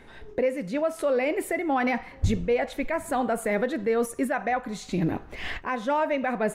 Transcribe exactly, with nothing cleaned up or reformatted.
presidiu a solene cerimônia de beatificação da serva de Deus Isabel Cristina. A jovem Barbacena